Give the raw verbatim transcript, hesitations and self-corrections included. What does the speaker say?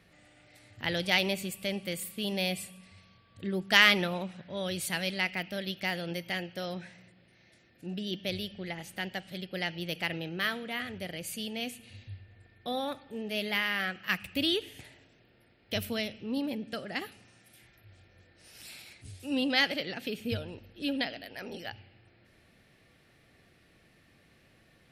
a los ya inexistentes cines Lucano o Isabel la Católica, donde tanto vi películas, tantas películas vi de Carmen Maura, de Resines, o de la actriz que fue mi mentora, mi madre en la ficción y una gran amiga.